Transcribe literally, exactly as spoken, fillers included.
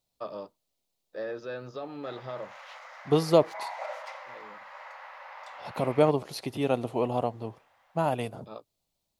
اه اه آه، زي نظام الهرم. بالظبط. ايوه. كانوا بياخدوا فلوس كتيرة اللي فوق الهرم دول. ما علينا. اه